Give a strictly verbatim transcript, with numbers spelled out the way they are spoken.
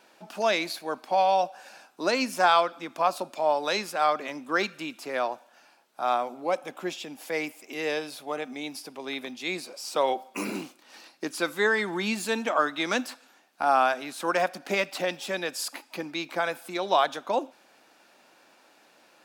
place where Paul lays out, the Apostle Paul lays out in great detail uh, what the Christian faith is, what it means to believe in Jesus. So it's a very reasoned argument. Uh, you sort of have to pay attention. It can be kind of theological.